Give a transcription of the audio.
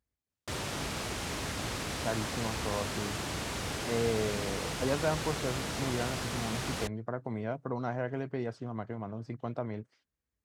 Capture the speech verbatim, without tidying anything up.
Carísimos todos, sí. Eh, allá te dan por ser, me dieron así como un estipendio para comida, pero una vez era que le pedí a mi mamá que me mandó un cincuenta mil.